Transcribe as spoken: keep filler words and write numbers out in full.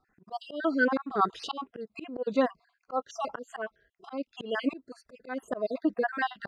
गहना म्हापशा प्रतिभोजन कक्ष आसा थंय किल्यांनी पुस्तकां सगळ्या भितर मेळटा.